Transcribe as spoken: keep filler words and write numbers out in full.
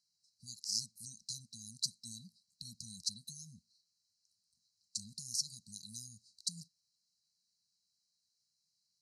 hoặc dịch vụ thanh toán trực tuyến paypal chấm com. Chúng ta sẽ gặp lại nhau trong